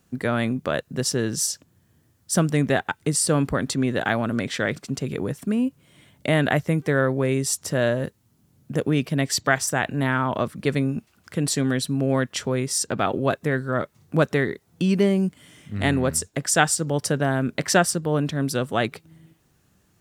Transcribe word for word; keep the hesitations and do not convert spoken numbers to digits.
going, but this is something that is so important to me that I want to make sure I can take it with me. And I think there are ways to that we can express that now of giving consumers more choice about what they're what they're eating mm. and what's accessible to them. Accessible in terms of like